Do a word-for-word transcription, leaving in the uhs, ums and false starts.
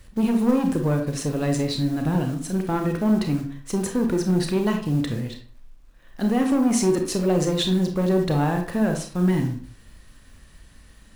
We have weighed the work of civilization in the balance and found it wanting, since hope is mostly lacking to it. And therefore we see that civilization has bred a dire curse for men.